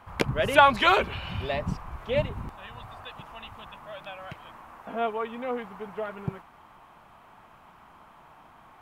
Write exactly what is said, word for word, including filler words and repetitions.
Ready? Sounds good. Let's get it. So who wants to slip you twenty quid to throw in that direction? Uh, well, you know who's been driving in the